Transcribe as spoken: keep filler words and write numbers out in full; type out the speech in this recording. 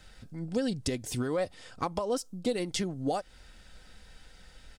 really dig through it. Um, but let's get into what